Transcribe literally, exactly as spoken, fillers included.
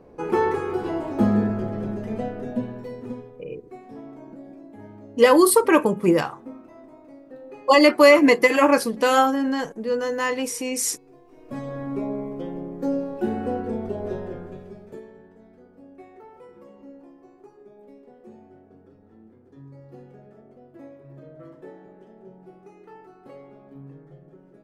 La uso, pero con cuidado. ¿Cuál le puedes meter los resultados de, una- de un análisis?